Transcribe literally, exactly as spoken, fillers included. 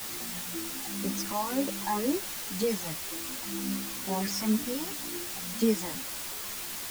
It's called Al-Jizr or simply Jizr.